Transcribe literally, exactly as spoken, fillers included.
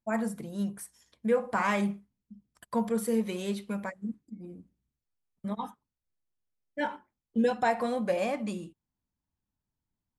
vários drinks. Meu pai comprou cerveja, porque meu pai não bebe. Nossa, não. Meu pai, quando bebe,